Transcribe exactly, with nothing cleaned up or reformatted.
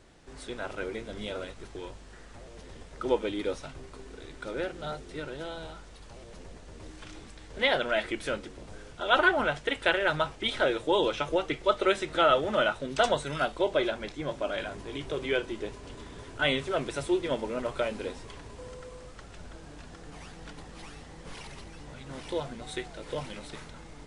Soy una reverenda mierda en este juego. Como peligrosa. Cavernas, tierra helada. Tendría que tener una descripción tipo. Agarramos las tres carreras más pijas del juego. Ya jugaste cuatro veces cada uno. Las juntamos en una copa y las metimos para adelante. Listo, divertite. Ah, y encima empezás último porque no nos caen tres. Ay no, todas menos esta, todas menos esta.